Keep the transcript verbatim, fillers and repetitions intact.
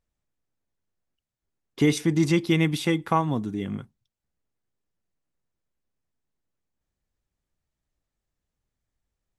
Keşfedecek yeni bir şey kalmadı diye mi?